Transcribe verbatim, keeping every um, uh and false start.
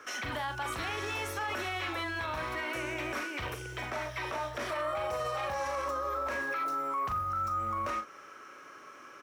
до последней своей минуты.